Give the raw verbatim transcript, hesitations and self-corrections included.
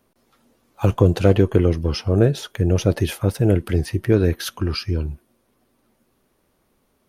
Al contrario que los bosones que no satisfacen el principio de exclusión.